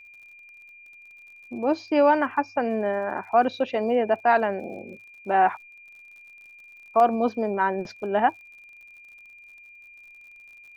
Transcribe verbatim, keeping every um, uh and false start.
بصي، وانا حاسه ان حوار السوشيال ميديا ده فعلا بقى حوار مزمن مع الناس كلها.